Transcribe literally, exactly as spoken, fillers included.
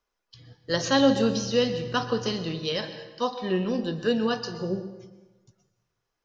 La salle audiovisuelle du Parc Hôtel de Hyères porte le nom de Benoît Groult.